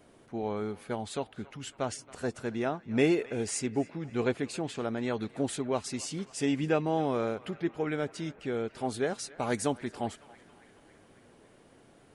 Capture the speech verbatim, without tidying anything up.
pour euh, faire en sorte que tout se passe très très bien. Mais euh, c'est beaucoup de réflexion sur la manière de concevoir ces sites. C'est évidemment euh, toutes les problématiques euh, transverses, par exemple les transports.